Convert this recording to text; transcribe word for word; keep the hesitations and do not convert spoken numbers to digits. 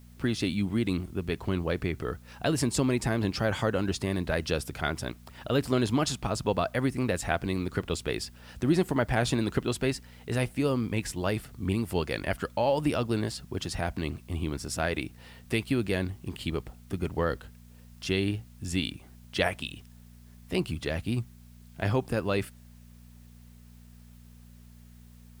appreciate you reading the Bitcoin white paper. I listened so many times and tried hard to understand and digest the content. I like to learn as much as possible about everything that's happening in the crypto space. The reason for my passion in the crypto space is I feel it makes life meaningful again after all the ugliness which is happening in human society. Thank you again and keep up the good work. J Z, Jackie. Thank you, Jackie. I hope that life